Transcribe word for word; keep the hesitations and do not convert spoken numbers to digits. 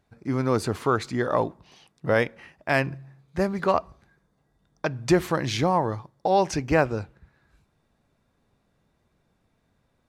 even though it's her first year out, right? And then we got a different genre altogether.